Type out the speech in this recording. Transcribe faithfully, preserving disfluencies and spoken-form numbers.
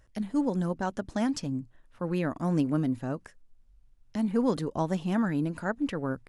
And who will know about the planting, for we are only women folk? And who will do all the hammering and carpenter work?